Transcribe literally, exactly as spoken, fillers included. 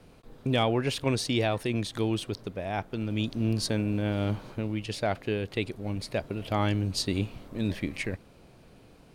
No, we're just going to see how things goes with the B A P and the meetings, and, uh, and we just have to take it one step at a time and see in the future.